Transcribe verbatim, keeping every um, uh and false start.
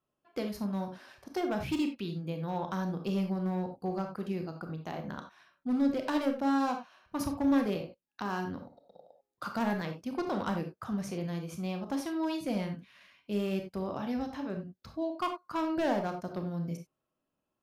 ってるその、例えばフィリピンでの、あの、英語の語学留学みたいなものであれば、まあ、そこまで、あの、かからないっていうこともあるかもしれないですね。私も以前、えっと、あれは多分とおかかんぐらいだったと思うんです